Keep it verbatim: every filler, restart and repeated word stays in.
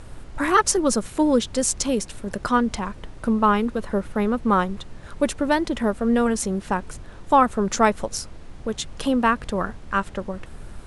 Perhaps it was a foolish distaste for the contact, combined with her frame of mind, which prevented her from noticing facts far from trifles, which came back to her afterward.